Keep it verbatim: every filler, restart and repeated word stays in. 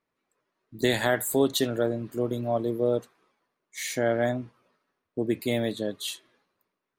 They had four children, including Oliver Schwerin, who became a judge.